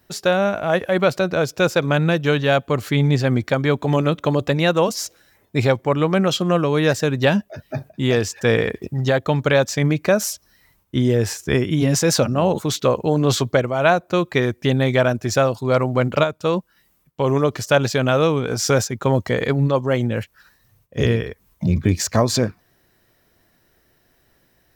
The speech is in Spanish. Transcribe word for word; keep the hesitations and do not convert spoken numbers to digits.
Está, hay, hay bastante. Esta semana yo ya por fin hice mi cambio. Como no, como tenía dos, dije, por lo menos uno lo voy a hacer ya. Y este, ya compré Adsímicas. Y este, y es eso, ¿no? Justo uno súper barato que tiene garantizado jugar un buen rato. Por uno que está lesionado, es así como que un no-brainer. Eh, ¿Y Grixcauser?